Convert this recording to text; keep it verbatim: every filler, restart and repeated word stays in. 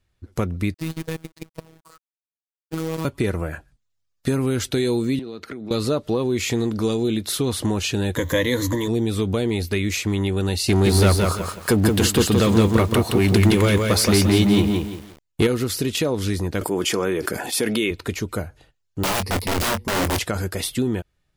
Подбитый ядовитый паук. Глава первая. Первое, что я увидел, открыв глаза, плавающее над головой лицо, сморщенное, как орех, с гнилыми зубами, издающими невыносимый запах, как будто что-то давно протухло и догнивает последние дни. Я уже встречал в жизни такого человека, Сергея Ткачука, на очках и костюме,